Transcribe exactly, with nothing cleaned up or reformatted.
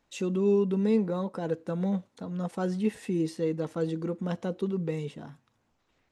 Tio do, do Mengão, cara. Tamo, tamo na fase difícil aí, da fase de grupo, mas tá tudo bem já.